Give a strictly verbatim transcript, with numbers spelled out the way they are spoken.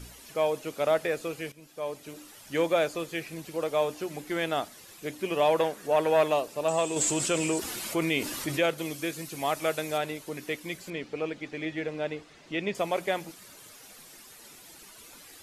కావచ్చు, karate association నుంచి కావచ్చు, యోగా అసోసియేషన్ నుంచి కూడా కావచ్చు, ముఖ్యమైన వ్యక్తులు రావడం, వాళ్ళ వాళ్ళ సలహాలు సూచనలు, కొన్ని విద్యార్థులను ఉద్దేశించి మాట్లాడడం కానీ, కొన్ని టెక్నిక్స్ని పిల్లలకి తెలియజేయడం కానీ, ఇవన్నీ సమ్మర్ క్యాంప్